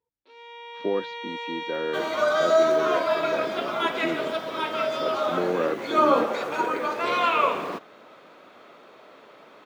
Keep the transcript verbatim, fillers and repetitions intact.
Four species are heavily recognized, but more are believed.